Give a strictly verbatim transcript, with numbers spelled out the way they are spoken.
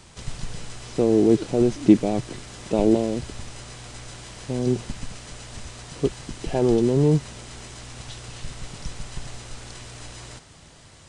So we call this debug download and put ten remaining.